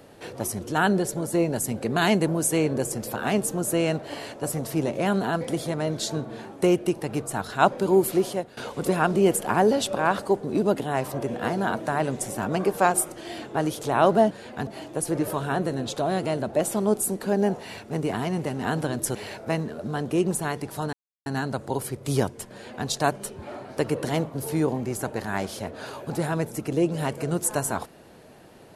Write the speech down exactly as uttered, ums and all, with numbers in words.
Das sind Landesmuseen, das sind Gemeindemuseen, das sind Vereinsmuseen, da sind viele ehrenamtliche Menschen tätig, da gibt es auch hauptberufliche. Und wir haben die jetzt alle sprachgruppenübergreifend in einer Abteilung zusammengefasst, weil ich glaube, dass wir die vorhandenen Steuergelder besser nutzen können, wenn die einen den anderen, wenn man gegenseitig voneinander profitiert, anstatt der getrennten Führung dieser Bereiche. Und wir haben jetzt die Gelegenheit genutzt, das auch